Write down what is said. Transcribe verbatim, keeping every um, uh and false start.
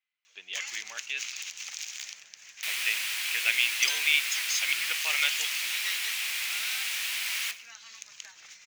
in the equity markets, I think, because I mean the only, I mean he's a fundamental.